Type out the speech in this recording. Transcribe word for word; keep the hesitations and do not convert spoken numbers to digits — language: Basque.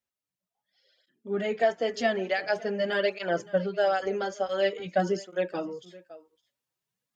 Gure ikastetxean irakasten denarekin aspertuta baldin bazaude, ikasi zure kabuz.